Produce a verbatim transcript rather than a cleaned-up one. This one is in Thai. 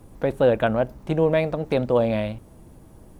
ไปเสิร์ชกันว่าที่นู่นแม่งต้องเตรียมตัวยังไง